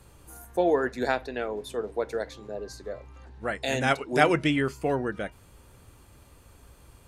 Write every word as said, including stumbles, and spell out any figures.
forward, you have to know sort of what direction that is to go. Right, and, and that, that would be your forward vector.